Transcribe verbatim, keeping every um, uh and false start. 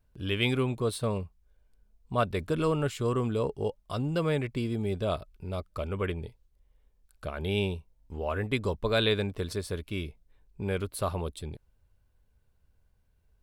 Living room కోసం మా దగ్గరలో ఉన్న షోరూమ్లో ఓ అందమైన టీవీ మీద నా కన్ను పడింది, కానీ వారంటీ గొప్పగా లేదని తెలిసేసరికి నిరుత్సాహమొచ్చింది.